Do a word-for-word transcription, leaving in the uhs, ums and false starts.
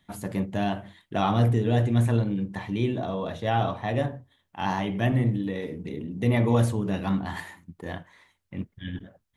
نفسك انت لو عملت دلوقتي مثلا تحليل او اشعة او حاجة، هيبان ال- الدنيا جوه سودة غامقة. انت انت